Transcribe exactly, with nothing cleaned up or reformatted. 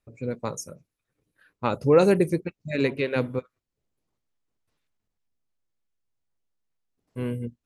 Option है पाँच साल। हाँ थोड़ा सा डिफिकल्ट है लेकिन अब। हम्म हम्म।